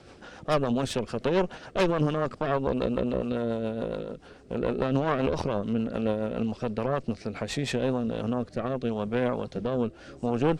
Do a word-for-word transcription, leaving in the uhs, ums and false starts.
هذا مؤشر خطير. أيضا هناك بعض ال ال ال ال الأنواع الأخرى من المخدرات مثل الحشيشة، أيضا هناك تعاطي وبيع وتداول موجود.